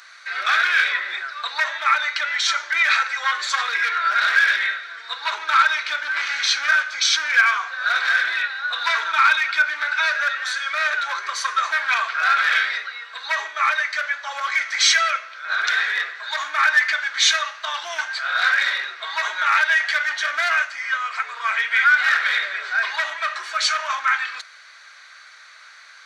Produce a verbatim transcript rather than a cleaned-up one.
اللهم عليك بالشبيحة وأنصارهم. اللهم عليك بميليشيات الشيعة. اللهم عليك بمن آذى المسلمات واغتصبهن. اللهم عليك بطواغيت الشام. اللهم عليك ببشار الطاغوت. اللهم عليك بجماعته يا أرحم الراحمين. اللهم كف شرهم عن المسلمين.